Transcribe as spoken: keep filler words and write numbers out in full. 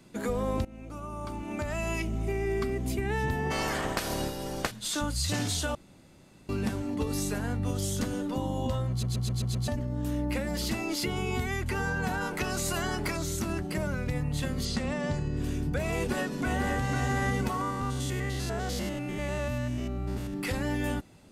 共度每一天，手牵手，两步三步四步往前，看星星一颗两颗三颗四颗连成线，背对背。